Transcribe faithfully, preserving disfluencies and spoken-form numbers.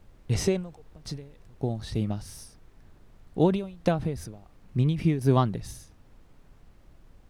エスエムごじゅうはち で録音しています。オーディオインターフェースはミニフューズワンです。